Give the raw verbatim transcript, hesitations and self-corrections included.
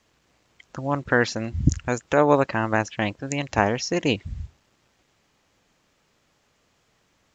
The one person has double the combat strength of the entire city.